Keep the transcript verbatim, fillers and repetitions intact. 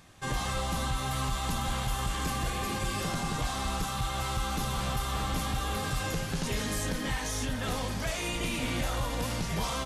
International Radio.